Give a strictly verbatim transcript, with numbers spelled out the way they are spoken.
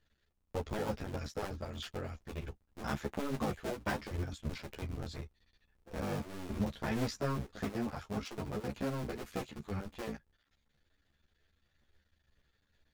با پای آتل دسته از ورزشگاه رفت بیرون. من فکر کنم گاکوه بدجوری مصدوم شد تو این بازی. مطمئن نیستم، خیلی هم اخبارش رو دنبال نکردم، ولی فکر میکنم که